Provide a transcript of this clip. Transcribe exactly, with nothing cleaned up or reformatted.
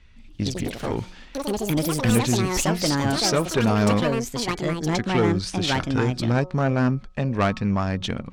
He's beautiful. And it is, and it is self-denial, self-denial to close the shutter, light my lamp, and write in my journal. Light my lamp and write in my journal.